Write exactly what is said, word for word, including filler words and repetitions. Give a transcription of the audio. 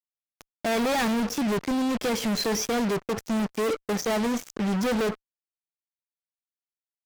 Elle est un outil de communication sociale de proximité au service du développement